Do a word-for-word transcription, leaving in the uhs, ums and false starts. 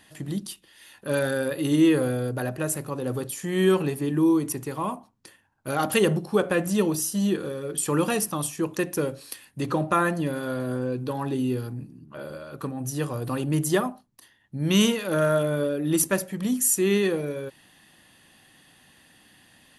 public euh, et euh, bah, la place accordée à la voiture, les vélos, et cetera. Euh, après, il y a beaucoup à pas dire aussi euh, sur le reste, hein, sur peut-être euh, des campagnes euh, dans les euh, euh, comment dire euh, dans les médias, mais euh, l'espace public, c'est euh,